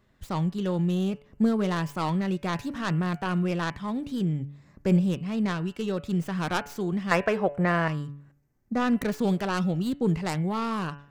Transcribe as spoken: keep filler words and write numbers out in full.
สองกิโลเมตรเมื่อเวลาสองนาฬิกาที่ผ่านมาตามเวลาท้องถิ่นเป็นเหตุให้นาวิกโยธินสหรัฐสูญหายไปหกนายด้านกระทรวงกลาโหมญี่ปุ่นแถลงว่า